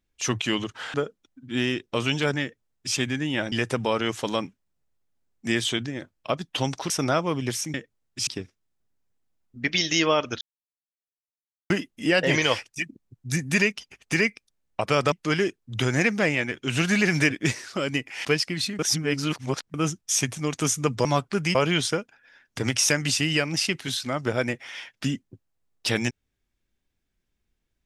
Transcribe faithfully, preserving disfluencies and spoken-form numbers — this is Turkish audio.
Çok iyi olur. Da, e, az önce hani şey dedin ya, millete bağırıyor falan diye söyledin ya. Abi Tom Cruise'a ne yapabilirsin ki? Bir bildiği vardır. Yani Emin ol. di- di- direkt direkt abi adam böyle dönerim ben yani, özür dilerim derim. Hani başka bir şey yok. Şimdi Exo bu arada setin ortasında bana haklı değil arıyorsa demek ki sen bir şeyi yanlış yapıyorsun abi. Hani bir kendini